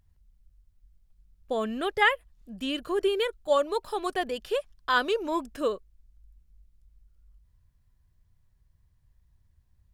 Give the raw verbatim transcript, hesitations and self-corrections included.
পণ্যটার দীর্ঘদিনের কর্মক্ষমতা দেখে আমি মুগ্ধ।